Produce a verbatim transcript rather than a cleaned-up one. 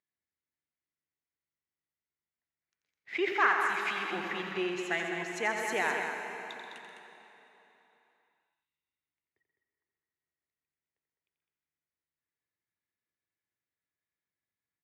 FIFA ti fi òfin de Simon Siasia.